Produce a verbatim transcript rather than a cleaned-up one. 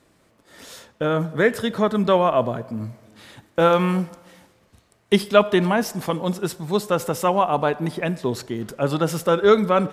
Äh, Weltrekord im Dauerarbeiten. Ähm, ich glaube, den meisten von uns ist bewusst, dass das Dauerarbeiten nicht endlos geht. Also dass es dann irgendwann